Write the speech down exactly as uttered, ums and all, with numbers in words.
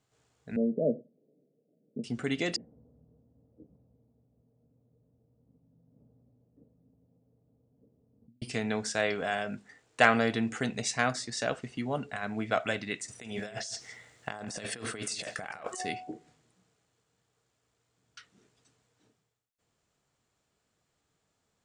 And there you go. Looking pretty good. You can also um, download and print this house yourself if you want, and um, we've uploaded it to Thingiverse, um, so feel free to check that out too.